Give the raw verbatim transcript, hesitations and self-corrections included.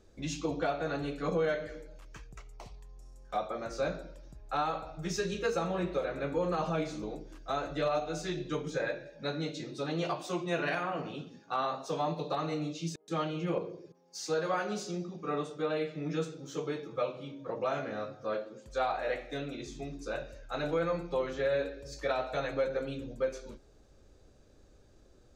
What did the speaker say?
když koukáte na někoho, jak chápeme se, a vy sedíte za monitorem nebo na hajzlu a děláte si dobře nad něčím, co není absolutně reálný a co vám totálně ničí sexuální život. Sledování snímků pro dospělých může způsobit velký problémy, a to ať už třeba erektilní dysfunkce, anebo jenom to, že zkrátka nebudete mít vůbec chuť